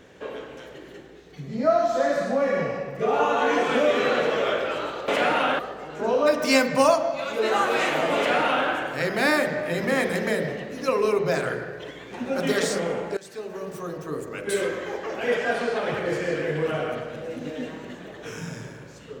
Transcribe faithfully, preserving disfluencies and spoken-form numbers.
Dios es bueno. God is good. Todo el tiempo. Amen, amen, amen. You did a little better. But there's, there's still room for improvement.